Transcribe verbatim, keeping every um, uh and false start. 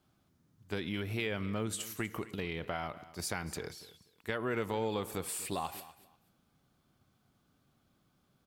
that you hear most frequently about DeSantis. Get rid of all of the fluff.